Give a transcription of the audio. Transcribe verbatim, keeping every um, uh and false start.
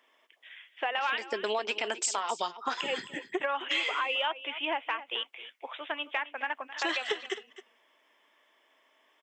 فلو عن الدموع دي كانت صعبة، كانت رهيبة، عيطت فيها ساعتين، وخصوصا انت عارفة ان انا كنت خارجة